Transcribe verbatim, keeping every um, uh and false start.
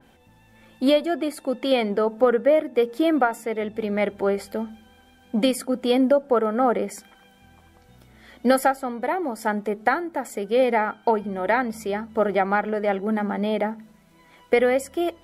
Y ellos discutiendo por ver de quién va a ser el primer puesto, discutiendo por honores. Nos asombramos ante tanta ceguera o ignorancia, por llamarlo de alguna manera, pero es que